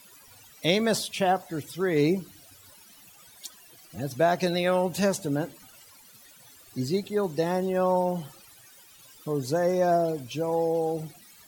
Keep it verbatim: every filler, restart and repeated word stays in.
Amos chapter three, that's back in the Old Testament. Ezekiel, Daniel, Hosea, Joel,